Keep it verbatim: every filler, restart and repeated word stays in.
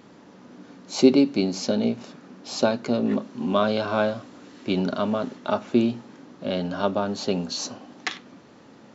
Sidek Bin Saniff Shaikh Yahya Bin Ahmed Afifi and Harbans Singh